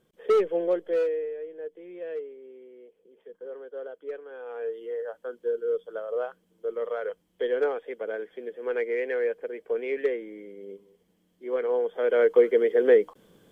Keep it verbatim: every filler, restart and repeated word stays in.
Sí, fue un golpe ahí en la tibia y, y se duerme toda la pierna y es bastante doloroso, la verdad, dolor raro. Pero no, sí, para el fin de semana que viene voy a estar disponible y, y bueno, vamos a ver a ver qué me dice el médico.